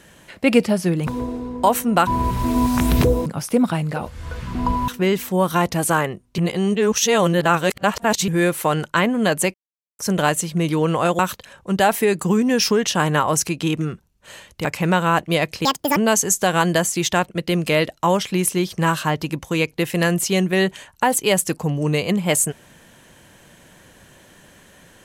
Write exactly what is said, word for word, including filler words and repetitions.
Birgitta Söhling. Offenbach aus dem Rheingau. Will Vorreiter sein. Die in der Höhe von hundertsechsunddreißig Millionen Euro und dafür grüne Schuldscheine ausgegeben. Der Kämmerer hat mir erklärt, besonders ist daran, dass die Stadt mit dem Geld ausschließlich nachhaltige Projekte finanzieren will, als erste Kommune in Hessen.